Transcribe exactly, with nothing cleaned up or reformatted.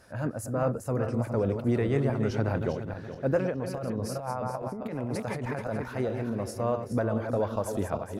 أهم أسباب ثورة المحتوى الكبيرة يلي عم نشهدها اليوم، لدرجة أنه صار من الصعب أو يمكن المستحيل حتى نتخيل هالمنصات بلا محتوى خاص فيها.